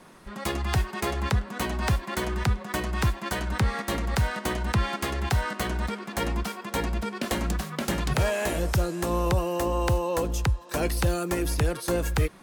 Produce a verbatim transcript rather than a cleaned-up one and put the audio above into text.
Эта ночь, когтями в сердце впечатана.